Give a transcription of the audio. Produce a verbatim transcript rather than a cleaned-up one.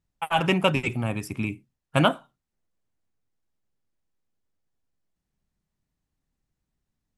चार दिन का देखना है बेसिकली, है ना?